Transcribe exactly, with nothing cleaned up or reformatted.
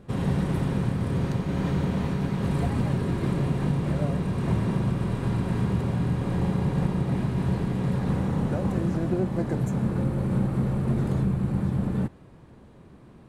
Dat is druk met het.